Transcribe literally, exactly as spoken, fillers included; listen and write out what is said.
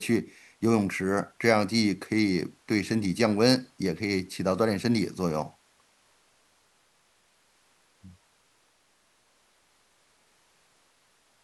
去游泳池，这样既可以对身体降温，也可以起到锻炼身体的作用。